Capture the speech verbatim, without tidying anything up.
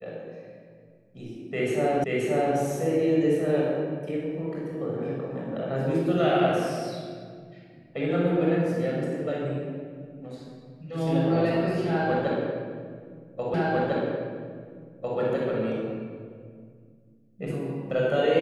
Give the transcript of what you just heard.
Fíjate. Y de esa, de esas series de ese tiempo, ¿qué te podría recomendar? ¿Has visto las? Hay una muy buena que se llama Step by Me. No sé, no sé si la No, no la he conozcas. O escuchado. cuenta, o cuenta, o cuenta conmigo. Es un, trata de